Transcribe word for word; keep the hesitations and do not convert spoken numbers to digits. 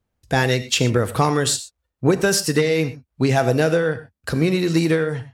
Hispanic Chamber of Commerce. With us today, we have another community leader,